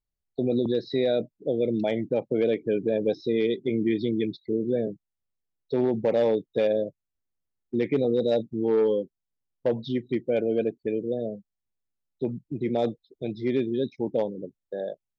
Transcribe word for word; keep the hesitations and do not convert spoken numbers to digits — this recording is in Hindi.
तो मतलब जैसे आप अगर माइनक्राफ्ट वगैरह खेलते हैं वैसे इंगेजिंग गेम्स खेल रहे हैं तो वो बड़ा होता है। लेकिन अगर आप वो पबजी फ्री फायर वगैरह खेल रहे हैं तो दिमाग धीरे धीरे छोटा होने लगता है।